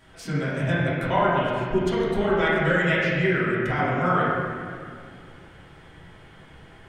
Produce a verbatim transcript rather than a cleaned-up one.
And the, and the Cardinals, who took a quarterback the very next year in Kyler Murray.